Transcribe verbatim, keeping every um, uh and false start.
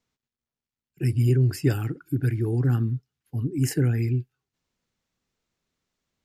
Regierungsjahr über Joram von Israel.